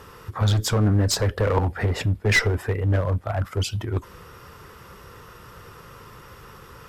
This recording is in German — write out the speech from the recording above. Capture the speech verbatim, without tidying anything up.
die Position im Netzwerk der europäischen Bischöfe inne und beeinflusse die Ökumenische